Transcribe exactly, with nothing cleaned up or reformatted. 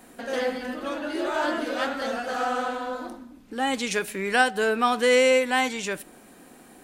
Lundi je fus la demander, lundi je fus